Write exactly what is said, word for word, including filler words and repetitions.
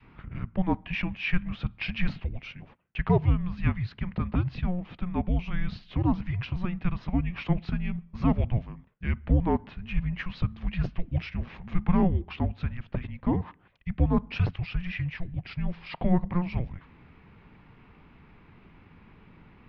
ponad tysiąc siedemset trzydziestu uczniów. Ciekawym zjawiskiem, tendencją w tym naborze jest coraz większe zainteresowanie kształceniem zawodowym. Ponad dziewięćset dwudziestu uczniów wybrało kształcenie w technikach i ponad trzystu sześćdziesięciu uczniów w szkołach branżowych.